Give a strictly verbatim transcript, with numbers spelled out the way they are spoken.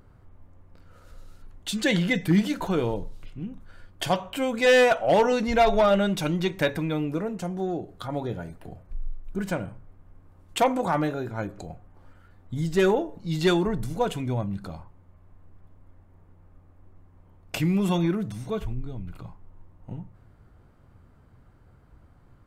진짜 이게 되게 커요. 응? 저쪽에 어른이라고 하는 전직 대통령들은 전부 감옥에 가 있고, 그렇잖아요. 전부 감옥에 가 있고. 이재호? 이재호를 누가 존경합니까? 김무성이를 누가 존경합니까? 어?